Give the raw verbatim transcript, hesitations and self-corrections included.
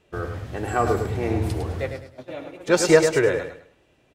and how they're paying for it. Just yesterday,